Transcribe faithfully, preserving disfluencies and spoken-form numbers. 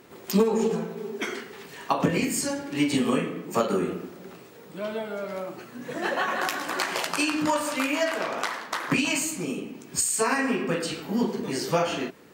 Нужно облиться ледяной водой. И после этого песни сами потекут из вашей